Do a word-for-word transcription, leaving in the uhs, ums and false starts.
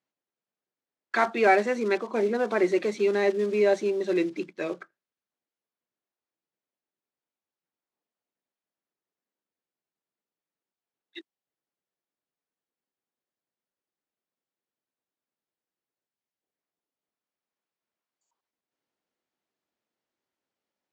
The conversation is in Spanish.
Capibaras así me cocodrilo, me parece que sí, una vez vi un video así, me salió en TikTok.